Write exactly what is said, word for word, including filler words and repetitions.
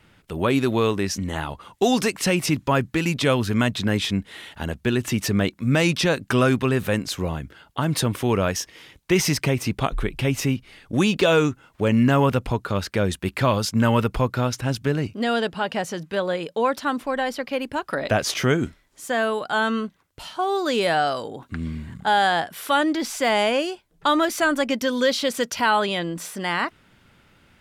The way the world is now, all dictated by Billy Joel's imagination and ability to make major global events rhyme. I'm Tom Fordyce. This is Katie Puckrick. Katie, we go where no other podcast goes because no other podcast has Billy. No other podcast has Billy or Tom Fordyce or Katie Puckrick. That's true. So, um, polio. Mm. Uh, fun to say. Almost sounds like a delicious Italian snack.